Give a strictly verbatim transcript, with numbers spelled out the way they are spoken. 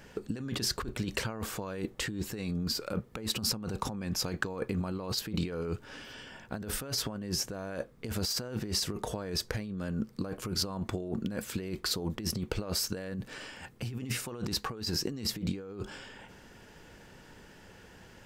Let me just quickly clarify two things uh, based on some of the comments I got in my last video. And the first one is that if a service requires payment, like for example Netflix or Disney Plus, then even if you follow this process in this video,